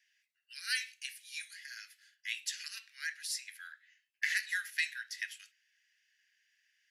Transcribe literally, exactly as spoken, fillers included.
Why, if you have a top wide receiver at your fingertips with